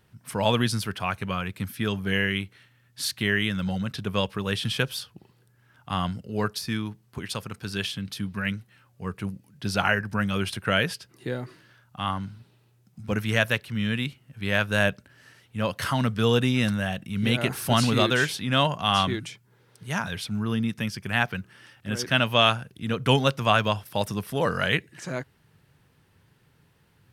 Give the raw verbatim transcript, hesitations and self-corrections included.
for all the reasons we're talking about, it can feel very scary in the moment to develop relationships, um, or to put yourself in a position to bring or to desire to bring others to Christ. Yeah. Um, but if you have that community, if you have that, you know, accountability and that you make yeah, it fun with huge. others, you know, um, huge. yeah, there's some really neat things that can happen. And right. it's kind of, uh, you know, don't let the volleyball fall to the floor, right? Exactly.